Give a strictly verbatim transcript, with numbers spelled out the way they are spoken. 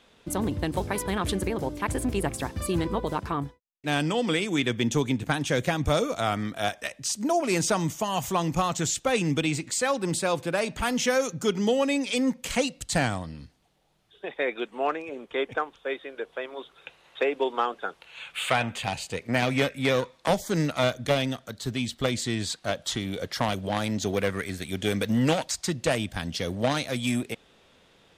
It's only. Then full price plan options available. Taxes and fees extra. See mint mobile dot com. Now, normally we'd have been talking to Pancho Campo. Um, uh, it's normally in some far-flung part of Spain, but he's excelled himself today. Pancho, good morning in Cape Town. Good morning in Cape Town, facing the famous Table Mountain. Fantastic. Now, you're, you're often uh, going to these places uh, to uh, try wines or whatever it is that you're doing, but not today, Pancho. Why are you...